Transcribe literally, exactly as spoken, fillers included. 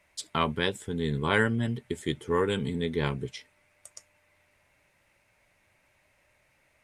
are bad for the environment if you throw them in the garbage.